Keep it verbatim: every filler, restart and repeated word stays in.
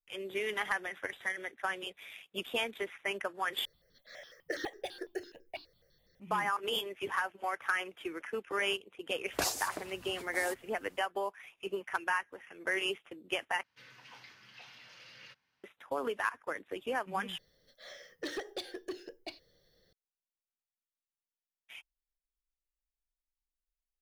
in June I had my first tournament, so I mean, you can't just think of one. Mm-hmm. By all means, you have more time to recuperate, to get yourself back in the game. Regardless if you have a double, you can come back with some birdies to get back. It's totally backwards. Like, you have mm-hmm. one shot.